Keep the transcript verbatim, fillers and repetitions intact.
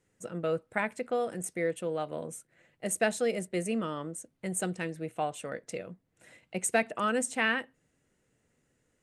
on both practical and spiritual levels, especially as busy moms, and sometimes we fall short too. Expect honest chat